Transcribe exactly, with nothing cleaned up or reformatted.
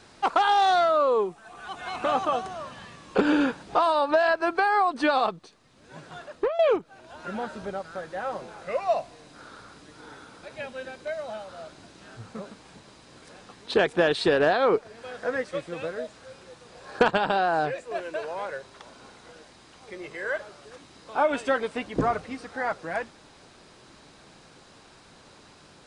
Oh! Oh man, the barrel jumped! Woo! It must have been upside down. Cool! I can't believe that barrel held up. Check that shit out. That makes me feel better. Sizzling in the water. Can you hear it? I was starting to think you brought a piece of crap, Brad.